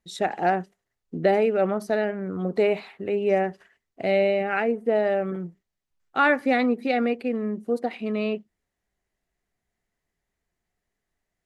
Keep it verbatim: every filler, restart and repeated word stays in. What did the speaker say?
شقة، ده يبقى مثلا متاح ليا. آه عايزة أعرف يعني في أماكن فسح هناك.